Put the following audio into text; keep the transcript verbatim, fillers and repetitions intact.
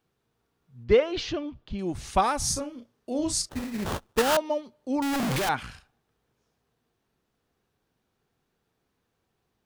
deixam que o façam os que lhe tomam o lugar.